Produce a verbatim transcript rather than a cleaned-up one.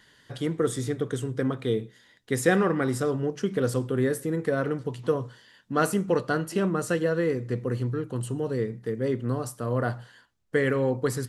quien, pero sí siento que es un tema que, que se ha normalizado mucho y que las autoridades tienen que darle un poquito más importancia, más allá de, de, por ejemplo, el consumo de, de vape, ¿no? Hasta ahora. Pero pues